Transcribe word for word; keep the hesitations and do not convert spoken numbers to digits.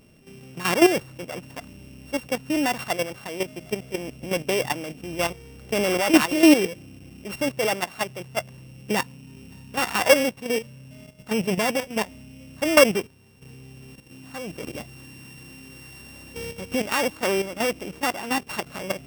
معروف شفت في مرحلة من حياتي كنت متضايقة ماديا، كان الوضع يسير وصلت لمرحلة الفقر. لا لا هقول لك ليه؟ عندي بابا لا هم دول الحمد لله، لكن أنا سوي نهاية الفرق أنا أضحك عليك